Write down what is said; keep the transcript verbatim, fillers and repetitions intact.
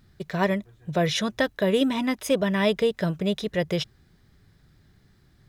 के कारण वर्षों तक कड़ी मेहनत से बनाई गई कंपनी की प्रतिष्ठा